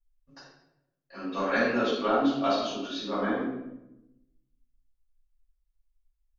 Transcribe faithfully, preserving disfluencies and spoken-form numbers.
El torrent dels plans passa successivament